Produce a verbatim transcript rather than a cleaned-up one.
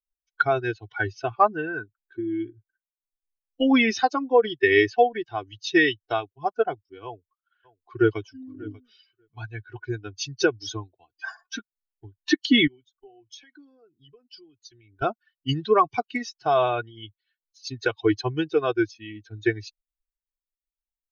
북한에서 발사하는 그 포위 사정거리 내에 서울이 다 위치해 있다고 하더라고요. 그래가지고 음. 만약 그렇게 된다면 진짜 무서운 것 같아요. 특, 어, 특히 어, 최근 이번 주쯤인가 인도랑 파키스탄이 진짜 거의 전면전하듯이 전쟁을 시...